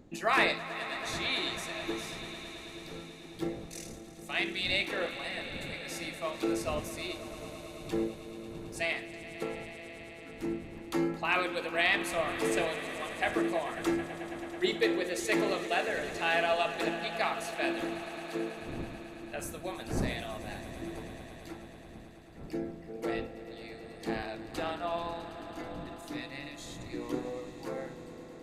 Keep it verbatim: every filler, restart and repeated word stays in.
Try it. Jesus. Find me an acre of land between the sea foam and the salt sea. Sand. Plow it with a ram's horn, sow it with one peppercorn. Reap it with a sickle of leather and tie it all up with a peacock's feather. That's the woman saying all that. When you have done all and finished your